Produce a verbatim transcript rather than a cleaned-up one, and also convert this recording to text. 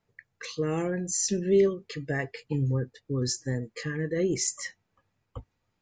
Clarenceville, Quebec in what was then Canada East.